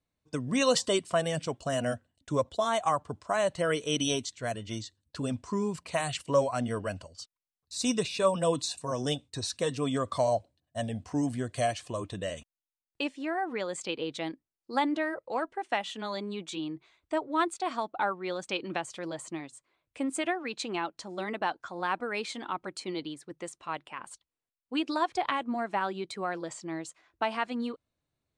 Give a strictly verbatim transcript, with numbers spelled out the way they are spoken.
the Real Estate Financial Planner to apply our proprietary eighty-eight strategies to improve cash flow on your rentals. See the show notes for a link to schedule your call and improve your cash flow today. If you're a real estate agent, lender, or professional in Eugene that wants to help our real estate investor listeners, consider reaching out to learn about collaboration opportunities with this podcast. We'd love to add more value to our listeners by having you